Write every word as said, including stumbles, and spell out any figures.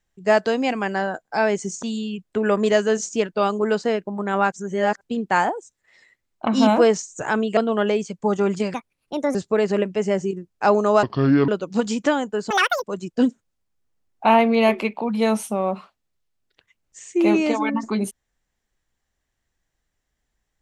Gato de mi hermana, a veces si tú lo miras desde cierto ángulo se ve como una base de pintadas. Y Ajá. pues a mí cuando uno le dice pollo, él llega. Entonces por eso le empecé a decir a uno va acá y al otro pollito, entonces son pollito. Ay, mira, qué curioso. Qué, Sí, qué eso buena es. coincidencia.